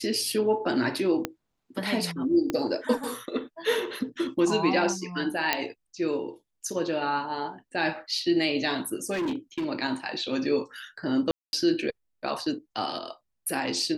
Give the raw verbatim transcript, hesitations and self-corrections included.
其实我本来就不太常运动的我是比较喜欢在就坐着啊，在室内这样子，所以你听我刚才说就可能都是主要是呃在室